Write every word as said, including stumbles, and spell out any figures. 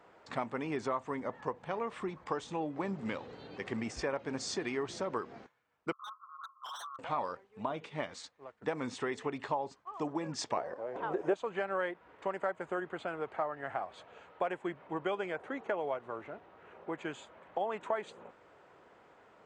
The company is offering a propeller-free personal windmill that can be set up in a city or suburb. The power, Mike Hess, demonstrates what he calls the Windspire. This will generate twenty-five to thirty percent of the power in your house. But if we, we're building a three kilowatt version, which is only twice